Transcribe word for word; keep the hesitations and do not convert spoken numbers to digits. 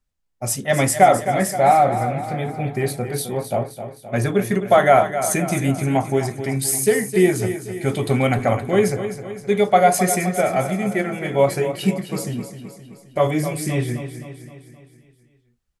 Assim, é mais caro? É mais caro, vai muito também do contexto da pessoa e tal. Mas eu prefiro pagar cento e vinte numa coisa que eu tenho certeza que eu tô tomando aquela coisa, do que eu pagar sessenta a vida inteira num negócio aí que, tipo assim, talvez não seja.